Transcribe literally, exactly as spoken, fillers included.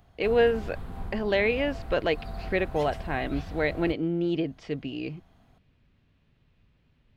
It was hilarious, but like critical at times, where when it needed to be.